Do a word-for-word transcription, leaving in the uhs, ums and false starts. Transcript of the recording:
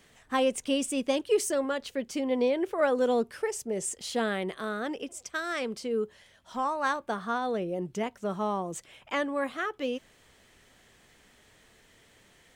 Hi, it's Casey. Thank you so much for tuning in for a little Christmas shine on. It's time to haul out the holly and deck the halls, and we're happy